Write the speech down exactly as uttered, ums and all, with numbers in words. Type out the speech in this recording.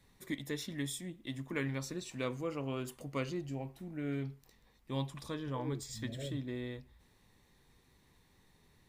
que Itachi le suit et du coup la Universalis tu la vois genre euh, se propager durant tout le durant tout le trajet genre en mode s'il se fait toucher il est